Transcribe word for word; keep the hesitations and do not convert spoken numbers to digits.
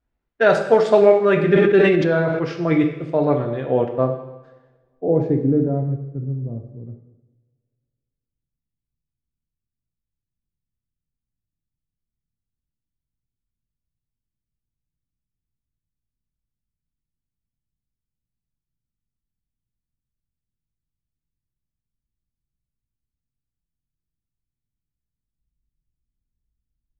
Ya spor salonuna gidip deneyince yani hoşuma gitti falan hani oradan. O şekilde devam ettirdim daha sonra.